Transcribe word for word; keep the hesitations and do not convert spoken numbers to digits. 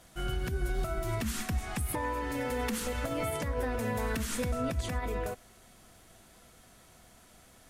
When you're stuck on a mountain, you try to go